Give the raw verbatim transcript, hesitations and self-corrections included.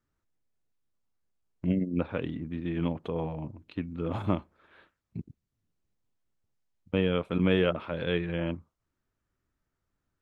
مم، ده حقيقي، دي نقطة أكيد مية في المية حقيقية يعني.